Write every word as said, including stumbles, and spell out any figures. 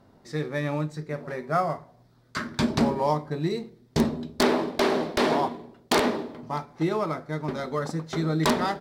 Você vem aonde você quer pregar, ó. Coloca ali. Ó. Bateu, ela quer quando agora você tira o alicate.